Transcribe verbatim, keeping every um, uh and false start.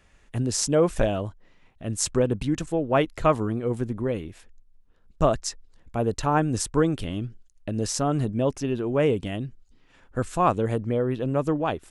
And the snow fell and spread a beautiful white covering over the grave. But by the time the spring came, and the sun had melted it away again, her father had married another wife,